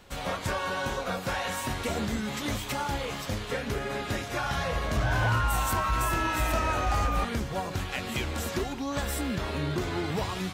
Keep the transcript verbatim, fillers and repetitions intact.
Oktoberfest. Gemütlichkeit, Gemütlichkeit. It's for everyone, and here's Jodel lesson number one.